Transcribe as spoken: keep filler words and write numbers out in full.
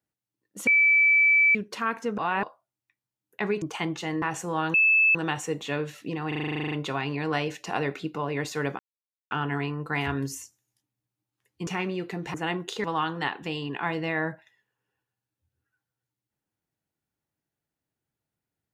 So you talked about every intention pass along the message of, you know, enjoying your life to other people. You're sort of honoring Graham's in time you compare. And I'm curious along that vein, are there